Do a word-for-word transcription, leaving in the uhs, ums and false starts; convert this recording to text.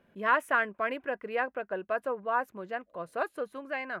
ह्या सांडपाणी प्रक्रिया प्रकल्पाचो वास म्हज्यान कसोच सोंसूंक जायना.